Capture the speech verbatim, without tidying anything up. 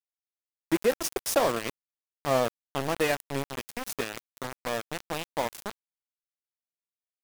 begins to accelerate uh, on Monday afternoon and Tuesday from uh, mid-lane Boston.